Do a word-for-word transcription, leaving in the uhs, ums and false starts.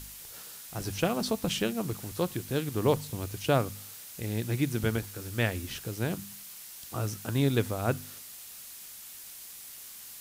אז אפשר לעשות את השיר גם בקבוצות יותר גדולות, זאת אומרת אפשר, נגיד זה באמת כזה מאה איש כזה, אז אני לבד,